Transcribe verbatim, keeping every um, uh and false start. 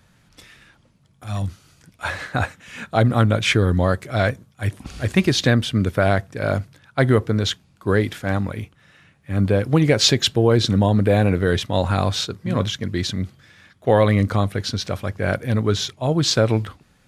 Oh, I'm I'm not sure, Mark. I I, I think it stems from the fact uh, I grew up in this great family, and uh, when you got six boys and a mom and dad in a very small house, you know, there's going to be some quarreling and conflicts and stuff like that. And it was always settled